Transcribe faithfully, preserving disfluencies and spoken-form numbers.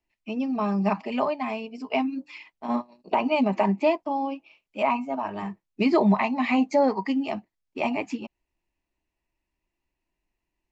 Thế nhưng mà gặp cái lỗi này, ví dụ em ờ, đánh này mà toàn chết thôi, thì anh sẽ bảo là ví dụ một anh mà hay chơi có kinh nghiệm thì anh đã chỉ